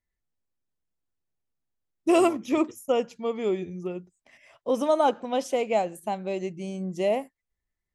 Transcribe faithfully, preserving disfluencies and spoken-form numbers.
Tamam, çok saçma bir oyun zaten. O zaman aklıma şey geldi sen böyle deyince.